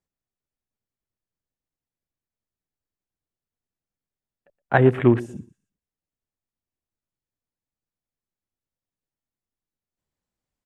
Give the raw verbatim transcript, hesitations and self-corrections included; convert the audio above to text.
اي فلوس.